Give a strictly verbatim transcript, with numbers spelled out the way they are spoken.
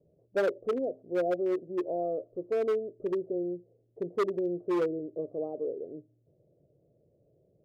But pretty much wherever you are performing, producing, contributing, creating, or collaborating.